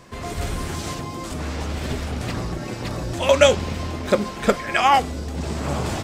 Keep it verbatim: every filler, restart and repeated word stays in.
Oh no! Come, come, no!